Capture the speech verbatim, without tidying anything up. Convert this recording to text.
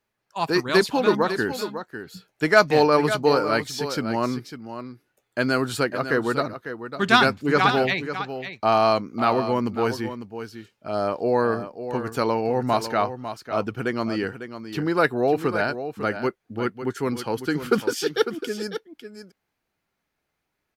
off they, the rails. They pulled the Rutgers. They pulled the Rutgers. They got bowl yeah, eligible at like six and like one. Six and one. And then we're just like, and okay, we're done. Like, okay, we're done. We're done. We got, we got, got the bowl. Hey, we got, got the bowl. Hey. Um, now um, we're going to Boise, going to Boise, uh, or, uh, or Pocatello, or Pocatello, Moscow, or Moscow, uh, depending on the uh, year. Depending on the year. Can we like roll for that? Roll for like, that? What, what, like, what, which one's hosting for this? Can you, can you?